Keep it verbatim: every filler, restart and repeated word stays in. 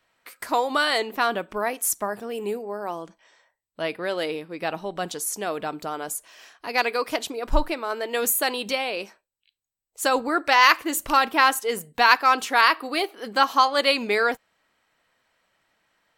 coma and found a bright, sparkly new world. Like, really, we got a whole bunch of snow dumped on us. I gotta go catch me a Pokemon that knows sunny day. So we're back. This podcast is back on track with the holiday marathon.